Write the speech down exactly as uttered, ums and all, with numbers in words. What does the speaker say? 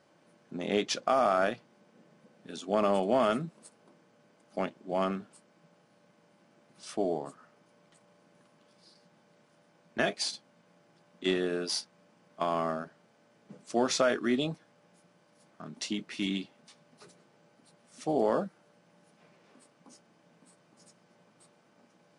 and the H I is one oh one point one four. Next is our foresight reading on T P four.